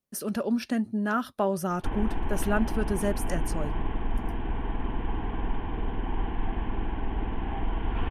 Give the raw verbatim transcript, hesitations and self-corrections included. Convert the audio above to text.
ist unter Umständen Nachbausaatgut, das Landwirte selbst erzeugen.